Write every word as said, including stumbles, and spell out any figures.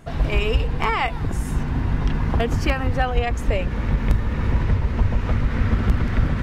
A X. It's Chandler's L A X thing.